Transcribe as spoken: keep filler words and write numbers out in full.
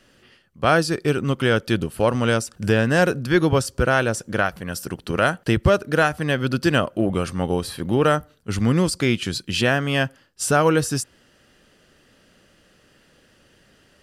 Bazių ir nukleotidų formulės, D N R dvigubos spiralės grafinė struktūra, taip pat grafinė vidutinio ūgio žmogaus figūra, žmonių skaičius Žemėje, Saulės sistemos